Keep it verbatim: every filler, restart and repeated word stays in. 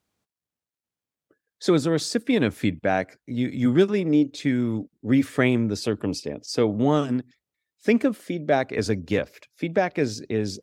So as a recipient of feedback, you you really need to reframe the circumstance. So one, think of feedback as a gift. Feedback is is